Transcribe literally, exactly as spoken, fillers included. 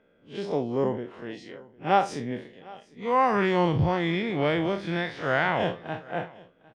Just a little bit crazier. Not significant. You're already on the plane anyway. What's an extra hour?